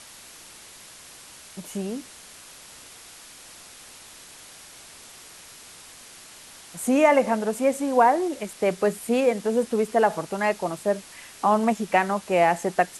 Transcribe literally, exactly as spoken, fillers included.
Sí, sí, Alejandro, sí es igual. Este, pues sí, entonces tuviste la fortuna de conocer a un mexicano que hace tacos